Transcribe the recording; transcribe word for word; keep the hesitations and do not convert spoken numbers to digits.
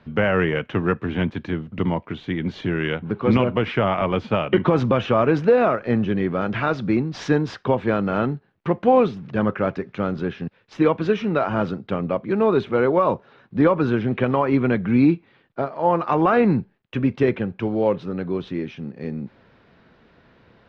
barrier to representative democracy in Syria, because not Bashar al-Assad? Because Bashar is there in Geneva and has been since Kofi Annan proposed democratic transition. It's the opposition that hasn't turned up. You know this very well. The opposition cannot even agree uh, on a line to be taken towards the negotiation in